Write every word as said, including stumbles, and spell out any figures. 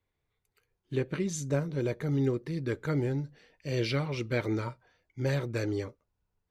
Le président de la communauté de communes est Georges Bernat, maire d'Amiens.